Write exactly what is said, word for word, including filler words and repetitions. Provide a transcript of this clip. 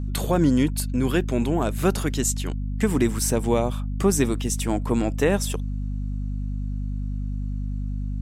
trois minutes, nous répondons à votre question. Que voulez-vous savoir ? Posez vos questions en commentaire sur